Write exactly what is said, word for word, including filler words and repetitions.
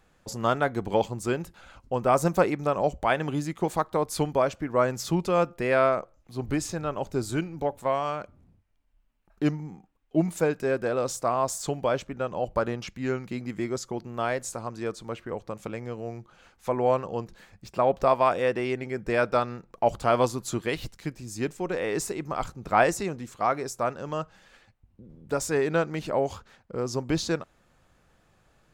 auseinandergebrochen sind. Und da sind wir eben dann auch bei einem Risikofaktor, zum Beispiel Ryan Suter, der so ein bisschen dann auch der Sündenbock war im Umfeld der Dallas Stars, zum Beispiel dann auch bei den Spielen gegen die Vegas Golden Knights. Da haben sie ja zum Beispiel auch dann Verlängerungen verloren. Und ich glaube, da war er derjenige, der dann auch teilweise zu Recht kritisiert wurde. Er ist eben achtunddreißig und die Frage ist dann immer, das erinnert mich auch äh, so ein bisschen